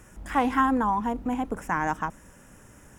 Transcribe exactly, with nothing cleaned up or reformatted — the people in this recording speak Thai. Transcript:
ใครห้ามน้องให้ไม่ให้ปรึกษาเหรอครับ